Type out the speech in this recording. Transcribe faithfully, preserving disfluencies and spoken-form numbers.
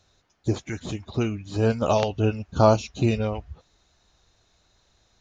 Districts include Zen, Alden, Koshkeno.